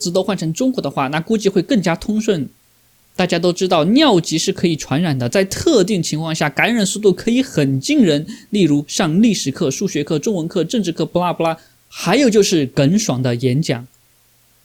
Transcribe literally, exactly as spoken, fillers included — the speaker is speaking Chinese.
字都换成中国的话，那估计会更加通顺。大家都知道尿疾是可以传染的，在特定情况下感染速度可以很惊人，例如上历史课、数学课、中文课、政治课，不拉不拉，还有就是耿爽的演讲。